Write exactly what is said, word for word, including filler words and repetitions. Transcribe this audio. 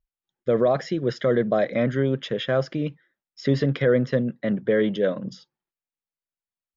The Roxy was started by Andrew Cheshowski, Susan Carrington and Barry Jones.